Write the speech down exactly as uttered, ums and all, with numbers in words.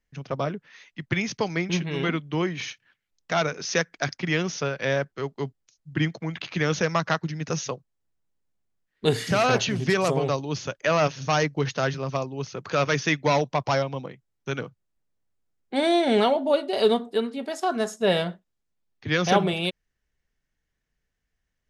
de um trabalho. E principalmente, uhum. número dois, cara, se a, a criança é... Eu, eu brinco muito que criança é macaco de imitação. Se ela te vê lavando a louça, ela vai gostar de lavar a louça, porque ela vai ser igual o papai ou a mamãe, entendeu? Hum, é uma boa ideia. Eu não, eu não tinha pensado nessa ideia. Criança Realmente.